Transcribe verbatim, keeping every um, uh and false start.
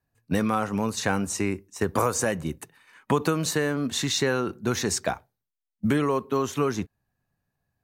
nemáš moc šanci se prosadit. Potom jsem přišel do Česka. Bylo to složité.